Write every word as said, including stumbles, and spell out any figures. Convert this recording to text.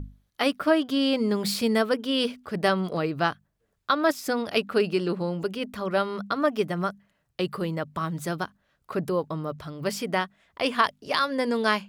ꯑꯩꯈꯣꯏꯒꯤ ꯅꯨꯡꯁꯤꯅꯕꯒꯤ ꯈꯨꯗꯝ ꯑꯣꯏꯕ ꯑꯃꯁꯨꯡ ꯑꯩꯈꯣꯏꯒꯤ ꯂꯨꯍꯣꯡꯕꯒꯤ ꯊꯧꯔꯝ ꯑꯃꯒꯤꯗꯃꯛ ꯑꯩꯈꯣꯏꯅ ꯄꯥꯝꯖꯕ ꯈꯨꯗꯣꯞ ꯑꯃ ꯐꯪꯕꯁꯤꯗ ꯑꯩꯍꯥꯛ ꯌꯥꯝꯅ ꯅꯨꯡꯉꯥꯏ ꯫